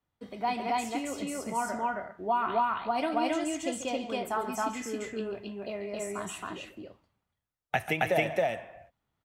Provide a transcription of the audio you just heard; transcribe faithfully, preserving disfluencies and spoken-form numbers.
The guy, the guy next, next to you is smarter. smarter. Why? Why? Why don't, Why you, don't just you just take it when it's obviously true, true in, in your area slash field? I think, I that, think that